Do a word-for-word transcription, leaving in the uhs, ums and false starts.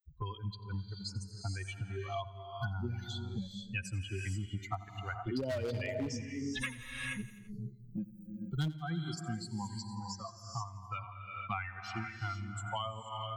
pull it into them since the foundation of U L. And yes. yeah, so I'm sure we can track it directly to yeah, the yeah. names. But then I was doing some more research myself on the Langer issue, and while